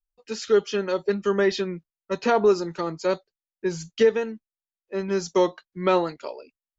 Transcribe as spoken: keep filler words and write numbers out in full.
description of information metabolism concept is given in his book Melancholy.